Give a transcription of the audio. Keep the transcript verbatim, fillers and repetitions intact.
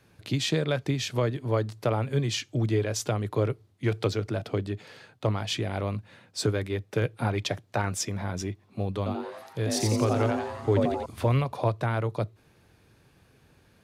kísérlet is, vagy, vagy talán ön is úgy érezte, amikor jött az ötlet, hogy Tamási Áron szövegét állítsák táncszínházi módon színpadra, hogy vannak határok a